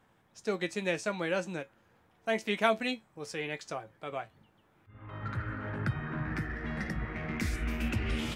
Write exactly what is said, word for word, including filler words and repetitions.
Still gets in there somewhere, doesn't it? Thanks for your company. We'll see you next time. Bye-bye.